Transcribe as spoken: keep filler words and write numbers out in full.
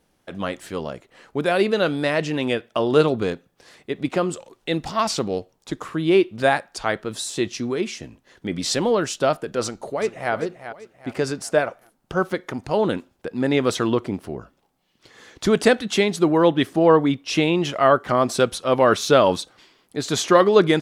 it might feel like. Without even imagining it a little bit, it becomes impossible to create that type of situation. Maybe similar stuff that doesn't quite have it because it's that perfect component that many of us are looking for. To attempt to change the world before we change our concepts of ourselves is to struggle against